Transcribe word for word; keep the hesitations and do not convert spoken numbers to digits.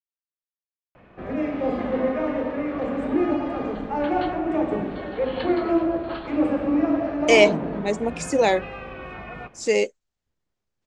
É, mais maxilar. Você